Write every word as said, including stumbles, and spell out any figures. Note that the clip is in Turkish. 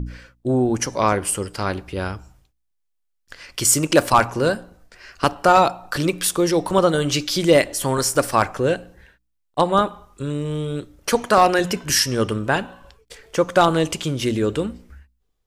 Uuu çok ağır bir soru Talip ya. Kesinlikle farklı. Hatta klinik psikoloji okumadan öncekiyle sonrası da farklı. Ama hmm, çok daha analitik düşünüyordum ben. Çok daha analitik inceliyordum.